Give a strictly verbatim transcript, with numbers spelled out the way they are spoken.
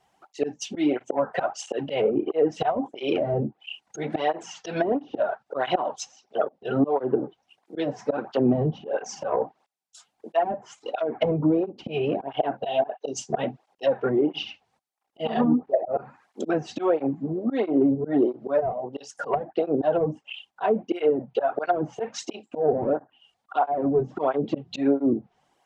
to three and four cups a day is healthy and prevents dementia, or helps, you know, to lower the risk of dementia. So that's, uh, and green tea, I have that as my beverage. And mm-hmm. uh, was doing really, really well, just collecting medals. I did, uh, when I was sixty-four, I was going to do